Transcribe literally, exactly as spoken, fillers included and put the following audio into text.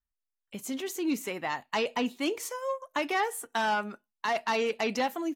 It's interesting you say that. I, I think so, I guess. Um, I, I, I definitely